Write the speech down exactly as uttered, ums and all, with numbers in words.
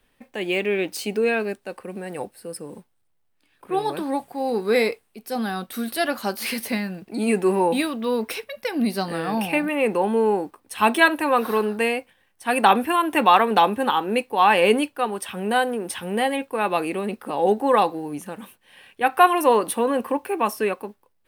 얘를 지도해야겠다 그런 면이 없어서 그런 것도 그렇고 왜 있잖아요. 둘째를 가지게 된 이유도 이유도 케빈 때문이잖아요. 네, 케빈이 너무 자기한테만 그런데 자기 남편한테 말하면 남편 안 믿고 아 애니까 뭐 장난임 장난일 거야 막 이러니까 억울하고 이 사람. 약간 그래서 저는 그렇게 봤어요. 약간